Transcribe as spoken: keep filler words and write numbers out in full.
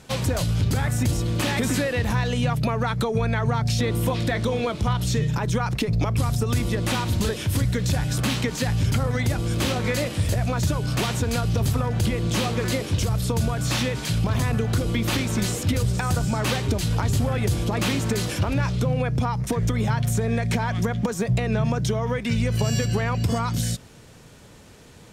Backseats, considered highly off my rocker when I rock shit. Fuck that going pop shit. I drop kick, my props to leave your top split. Freaker jack, speaker jack, hurry up, plug it in. At my show, watch another flow get drug again. Drop so much shit, my handle could be feces. Skills out of my rectum, I swear you, like beasties. I'm not going pop for three hots in a cot, representing a majority of underground props.